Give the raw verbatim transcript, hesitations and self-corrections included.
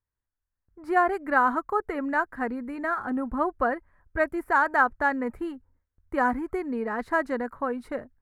જ્યારે ગ્રાહકો તેમના ખરીદીના અનુભવ પર પ્રતિસાદ આપતા નથી, ત્યારે તે નિરાશાજનક હોય છે.